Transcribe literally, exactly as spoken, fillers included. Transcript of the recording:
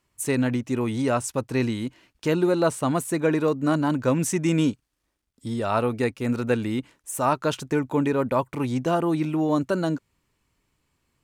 ಚಿಕಿತ್ಸೆ ನಡೀತಿರೋ ಈ ಆಸ್ಪತ್ರೆಲಿ ಕೆಲ್ವೆಲ್ಲ ಸಮಸ್ಯೆಗಳಿರೋದ್ನ ನಾನ್ ಗಮ್ಸಿದೀನಿ. ಈ ಆರೋಗ್ಯ ಕೇಂದ್ರದಲ್ಲಿ ಸಾಕಷ್ಟ್ ತಿಳ್ಕೊಂಡಿರೋ ಡಾಕ್ಟ್ರು ಇದಾರೋ ಇಲ್ವೋ ಅಂತ ನಂಗ್